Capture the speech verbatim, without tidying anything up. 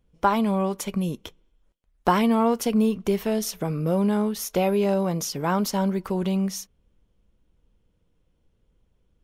Binaural technique. Binaural technique differs from mono, stereo and surround sound recordings